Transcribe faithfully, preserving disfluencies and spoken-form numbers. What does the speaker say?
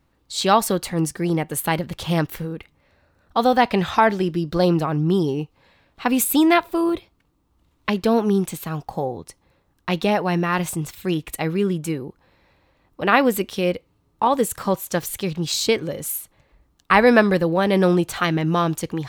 She also turns green at the sight of the camp food. Although that can hardly be blamed on me. Have you seen that food? I don't mean to sound cold. I get why Madison's freaked, I really do. When I was a kid, all this cult stuff scared me shitless. I remember the one and only time my mom took me